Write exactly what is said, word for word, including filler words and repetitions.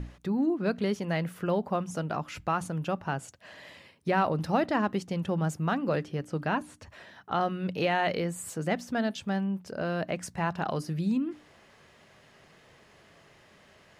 du wirklich in deinen Flow kommst und auch Spaß im Job hast. Ja, und heute habe ich den Thomas Mangold hier zu Gast. Ähm, er ist Selbstmanagement-Experte aus Wien.